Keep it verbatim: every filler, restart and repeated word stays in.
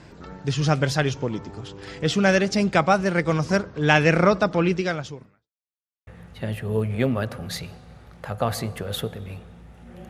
de sus adversarios políticos. Es una derecha incapaz de reconocer la derrota política en las urnas.